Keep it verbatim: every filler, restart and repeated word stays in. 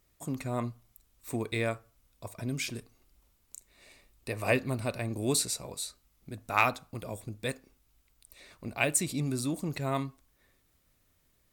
kam, fuhr er auf einem Schlitten. Der Waldmann hat ein großes Haus, mit Bad und auch mit Betten. Und als ich ihn besuchen kam,